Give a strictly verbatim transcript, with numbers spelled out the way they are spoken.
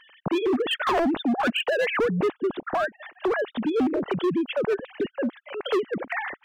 The English columns marched at a short distance apart so as to be able to give each other assistance in case of attack.